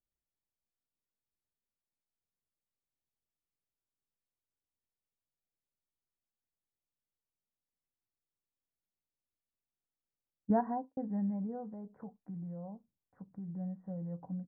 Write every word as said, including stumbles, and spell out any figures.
Ya herkes öneriyor ve çok gülüyor. Çok güldüğünü söylüyor. Komik